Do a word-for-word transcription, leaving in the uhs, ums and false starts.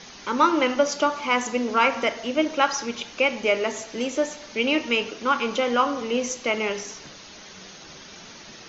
Among members, talk has been rife that even clubs which get their leases renewed may not enjoy long lease tenures.